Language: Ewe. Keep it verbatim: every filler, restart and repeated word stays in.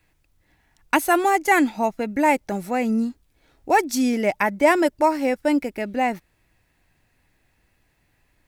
Asamoah Gyan xɔ ƒe blaetɔ̃ vɔ enyi. Wodzii le Adeamekpɔxɛ ƒe ŋkeke blaeve.